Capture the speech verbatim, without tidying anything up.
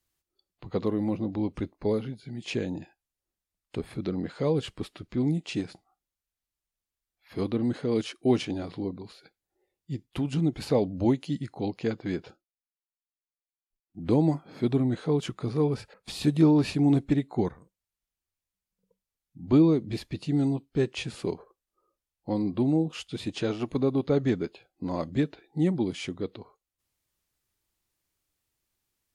по которой можно было предположить замечание, то Федор Михайлович поступил нечестно. Федор Михайлович очень озлобился и тут же написал бойкий и колкий ответ. Дома Федору Михайловичу казалось, все делалось ему наперекор. Было без пяти минут пять часов. Он думал, что сейчас же подадут обедать, но обед не был еще готов.